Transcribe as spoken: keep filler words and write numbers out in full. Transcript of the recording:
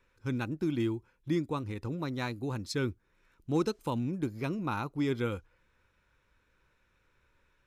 hình ảnh tư liệu liên quan hệ thống Mai Nhai của Hành Sơn. Mỗi tác phẩm được gắn mã quy rờ.